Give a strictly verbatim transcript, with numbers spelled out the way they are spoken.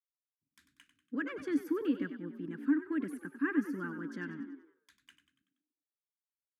Waɗancan su ne dabbobi na farko da suka fara zuwa wajen.